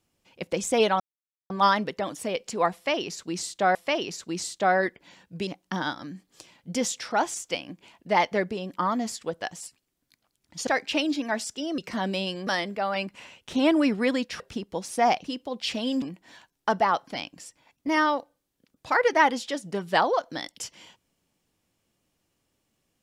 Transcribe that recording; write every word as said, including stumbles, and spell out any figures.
If they say it online but don't say it to our face, we start face. We start being um, distrusting that they're being honest with us. Start changing our scheme, becoming and going, can we really tr- people say? People change about things. Now, part of that is just development.